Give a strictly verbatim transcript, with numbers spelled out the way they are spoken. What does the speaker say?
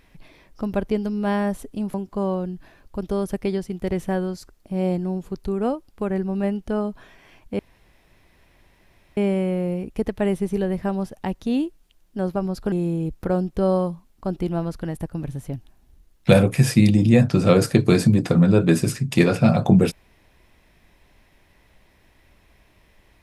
compartiendo más info con, con todos aquellos interesados en un futuro. Por el momento, eh, eh, ¿qué te parece si lo dejamos aquí? Nos vamos con y pronto continuamos con esta conversación. Claro que sí, Lilia. Tú sabes que puedes invitarme las veces que quieras a, a conversar.